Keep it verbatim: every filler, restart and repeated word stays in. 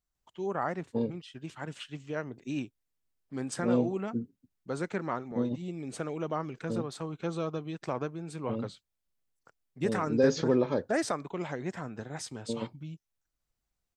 دكتور عارف مم. امين شريف، عارف شريف بيعمل ايه من سنه مم. اولى، بذاكر مع مم. المعيدين من سنه اولى، بعمل كذا، مم. بسوي كذا، ده بيطلع ده بينزل مم. وهكذا. جيت مم. عند دايس في الر... كل حاجة. دايس عند كل حاجه. جيت عند الرسم يا مم. صاحبي،